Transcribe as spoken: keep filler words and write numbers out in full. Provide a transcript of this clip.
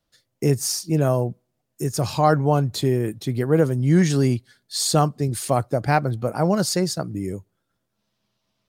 it's, you know, it's a hard one to, to get rid of. And usually something fucked up happens, but I want to say something to you.